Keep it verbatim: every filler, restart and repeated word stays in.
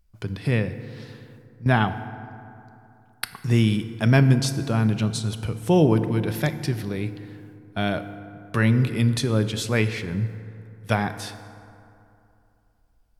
happened here. Now, the amendments that Diana Johnson has put forward would effectively uh, bring into legislation that